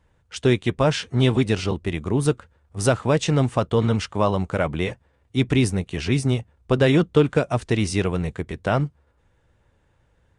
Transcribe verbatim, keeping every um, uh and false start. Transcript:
что экипаж не выдержал перегрузок в захваченном фотонным шквалом корабле, и признаки жизни подает только авторизированный капитан,